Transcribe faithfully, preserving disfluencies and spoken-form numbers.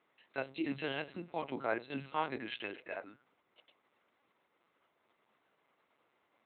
dass die Interessen Portugals in Frage gestellt werden.